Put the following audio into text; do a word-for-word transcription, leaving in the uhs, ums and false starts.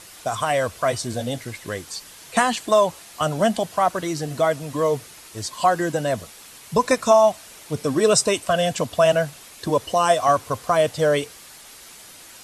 the higher prices and interest rates. Cash flow on rental properties in Garden Grove is harder than ever. Book a call with the Real Estate Financial Planner to apply our proprietary